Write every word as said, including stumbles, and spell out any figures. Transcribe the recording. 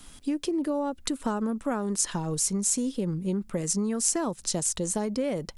You can go up to Farmer Brown's house and see him in prison yourself, just as I did.